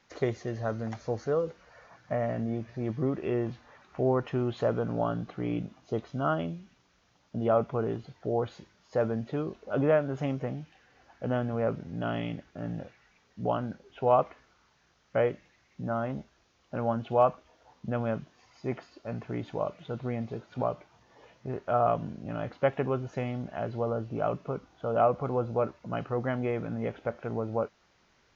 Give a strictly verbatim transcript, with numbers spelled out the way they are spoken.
cases have been fulfilled, and you see root is four two seven one three six nine, and the output is four seven two. Again, the same thing, and then we have nine and one swapped, right? nine and one swapped, and then we have six and three swapped, so three and six swapped. Um, you know, expected was the same as well as the output. So the output was what my program gave, and the expected was what